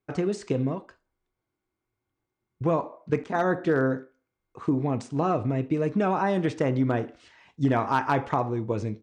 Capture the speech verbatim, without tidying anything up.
Latte with skim milk. Well, the character who wants love might be like, no, I understand you might, you know, I, I probably wasn't